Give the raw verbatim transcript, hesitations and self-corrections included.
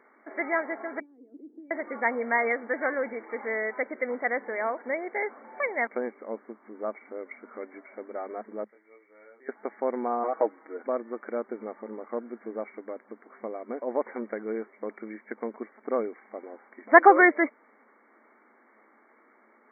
Stwierdziłam, że jestem że się zajmę, jest dużo ludzi, którzy też się tym interesują. No i to jest fajne. Część osób zawsze przychodzi przebrana, dlatego że jest to forma hobby. Bardzo kreatywna forma hobby, co zawsze bardzo pochwalamy. Owocem tego jest oczywiście konkurs strojów fanowskich. Za kogo jesteś